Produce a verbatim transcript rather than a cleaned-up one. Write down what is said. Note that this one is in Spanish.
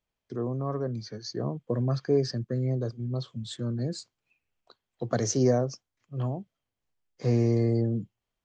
Dentro de una organización, por más que desempeñen las mismas funciones o parecidas, ¿no? Eh,